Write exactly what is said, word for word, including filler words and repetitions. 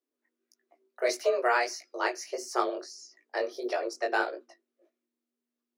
Christine Bryce likes his songs and he joins the band.